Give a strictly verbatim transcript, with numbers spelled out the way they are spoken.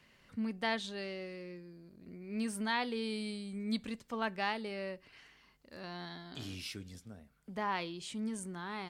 Мы даже не знали, не предполагали. Э... И еще не знаем. Да, и еще не знаем.